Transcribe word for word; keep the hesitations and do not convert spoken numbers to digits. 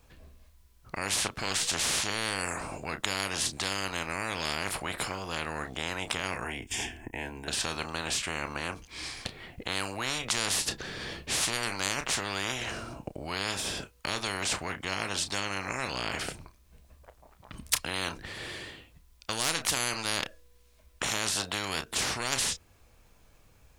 are supposed to share what God has done in our life. We call that organic outreach in the Southern Ministry I'm in. And we just share naturally with others what God has done in our life. And a lot of time that has to do with trust